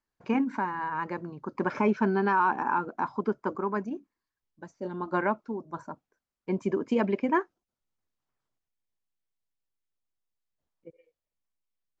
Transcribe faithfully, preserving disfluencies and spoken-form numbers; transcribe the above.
كان فعجبني، كنت بخايفة ان انا أ- اخد التجربة دي، بس لما جربته واتبسطت. انتي دقتيه قبل كده؟